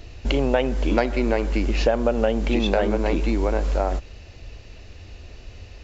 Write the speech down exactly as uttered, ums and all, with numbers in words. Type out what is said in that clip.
nineteen ninety. nineteen ninety. December nineteen ninety. December ninety, wasn't it? Aye.